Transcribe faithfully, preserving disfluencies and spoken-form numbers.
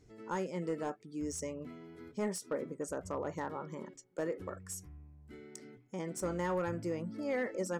I ended up using hairspray because that's all I had on hand, but it works. And so now what I'm doing here is I'm